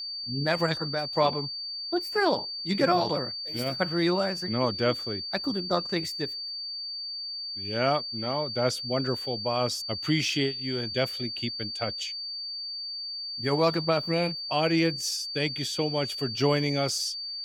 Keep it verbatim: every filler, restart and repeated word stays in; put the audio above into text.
never had a bad problem. But still, you get older and yeah. start realizing. No, definitely. I could have done things different. Yeah, no, that's wonderful, boss. Appreciate you and definitely keep in touch. You're welcome, my friend. Audience, thank you so much for joining us.